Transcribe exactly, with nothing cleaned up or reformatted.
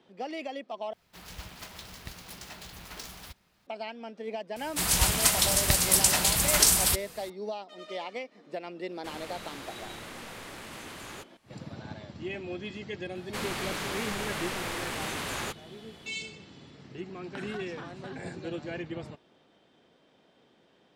गली गली पकौड़े। प्रधानमंत्री का जन्म हमने पकौड़े का ठेला लगा के और देश का युवा उनके आगे जन्मदिन मनाने का काम कर रहा है। ये मोदी जी के जन्मदिन के उपलक्ष्य में ही हमने भीख मांगकर ही बेरोजगारी दिवस